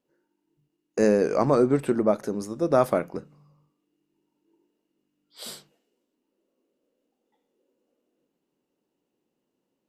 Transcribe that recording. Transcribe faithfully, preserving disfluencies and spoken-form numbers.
Ee, ama öbür türlü baktığımızda da daha farklı.